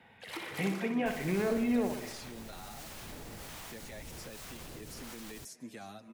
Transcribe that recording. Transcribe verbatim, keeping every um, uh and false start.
Hey, impegnati in una riunione. Visionär, der gleichzeitig jetzt in den letzten Jahren